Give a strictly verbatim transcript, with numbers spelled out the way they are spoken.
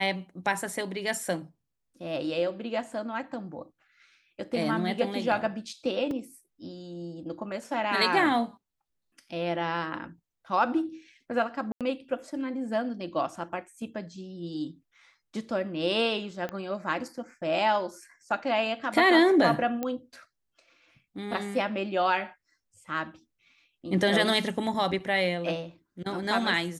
é, passa a ser obrigação. É, e aí a obrigação não é tão boa. Eu tenho é, uma amiga é que legal. joga beach tênis e no começo era... Legal. Era hobby, mas ela acabou meio que profissionalizando o negócio. Ela participa de, de torneios, já ganhou vários troféus, só que aí acaba Caramba. que ela cobra muito hum. para ser a melhor, sabe? Então, então já não entra como hobby para ela. É. Não, não mais.